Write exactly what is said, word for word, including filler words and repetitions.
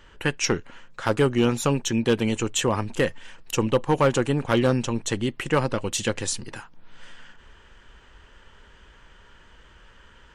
퇴출, 가격 유연성 증대 등의 조치와 함께 좀 더 포괄적인 관련 정책이 필요하다고 지적했습니다.